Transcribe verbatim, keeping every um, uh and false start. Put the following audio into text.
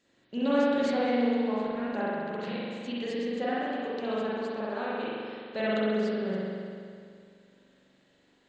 No estoy sabiendo cómo afrontarlo, porque si te soy sincera, me dijo que vas a acostar a dormir, pero creo que eso no es